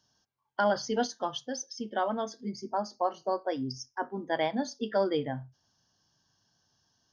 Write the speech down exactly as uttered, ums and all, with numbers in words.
A les seves costes s'hi troben els principals ports del país, a Puntarenas i Caldera.